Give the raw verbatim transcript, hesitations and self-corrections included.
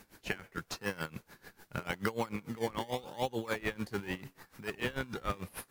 chapter ten, uh, going going all, all the way into the, the end of